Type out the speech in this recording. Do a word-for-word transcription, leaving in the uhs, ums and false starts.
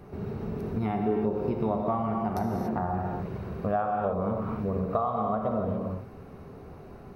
เนี่ยดูตรงที่ตัวกล้องมันสามารถหมุนตามเวลาผมหมุนกล้องมันก็จะหมุน